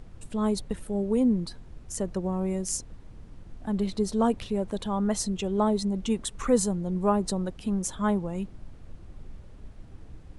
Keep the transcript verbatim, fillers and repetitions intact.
"Flies before wind," said the warriors, "and it is likelier that our messenger lies in the Duke's prison than rides on the King's highway."